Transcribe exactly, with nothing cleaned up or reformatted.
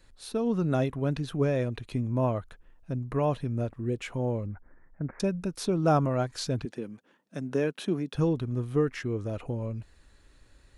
So the knight went his way unto King Mark, and brought him that rich horn, and said that Sir Lamorak sent it him, and thereto he told him the virtue of that horn.